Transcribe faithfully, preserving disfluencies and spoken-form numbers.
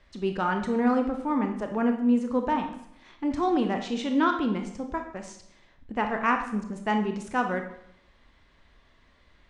to be gone to an early performance at one of the musical banks, and told me that she should not be missed till breakfast, but that her absence must then be discovered.